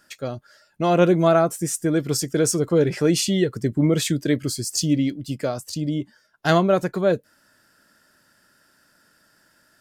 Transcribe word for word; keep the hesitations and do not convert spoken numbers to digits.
No a Radek má rád ty styly, prostě, které jsou takové rychlejší, jako ty boomer shootery, prostě střílí, utíká, střílí. A já mám rád takové